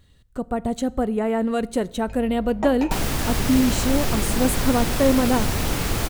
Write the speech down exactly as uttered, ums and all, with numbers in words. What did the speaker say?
कपाटाच्या पर्यायांवर चर्चा करण्याबद्दल अतिशय अस्वस्थ वाटतंय मला.